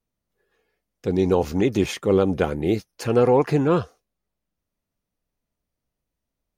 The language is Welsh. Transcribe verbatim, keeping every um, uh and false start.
'Dan ni'n ofni disgwyl amdani tan ar ôl cinio.